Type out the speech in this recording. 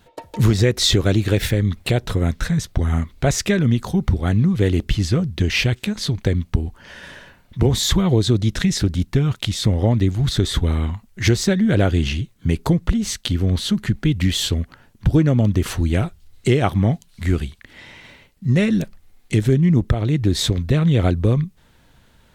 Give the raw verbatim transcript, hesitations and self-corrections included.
Vous êtes sur Aligre F M quatre-vingt-treize point un. Pascal au micro pour un nouvel épisode de Chacun son tempo. Bonsoir aux auditrices, auditeurs qui sont au rendez-vous ce soir. Je salue à la régie mes complices qui vont s'occuper du son, Bruno Mandefouilla et Armand Gury. Nel est venu nous parler de son dernier album